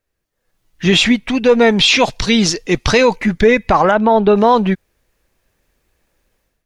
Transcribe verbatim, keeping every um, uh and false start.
Je suis tout de même surprise et préoccupée par l'amendement du